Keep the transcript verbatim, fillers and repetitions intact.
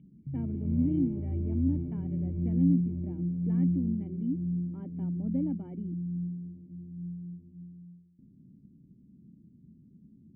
ಸಾವಿರದ ಒಂಬೈನೂರ ಎಂಬತ್ತಾರರ ಚಲನಚಿತ್ರ ಪ್ಲಾಟೂನ್ನಲ್ಲಿ ಆತ ಮೊದಲ ಬಾರಿ